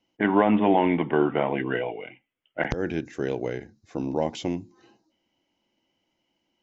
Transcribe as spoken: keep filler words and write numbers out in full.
It runs along the Bure Valley Railway, a heritage railway from Wroxham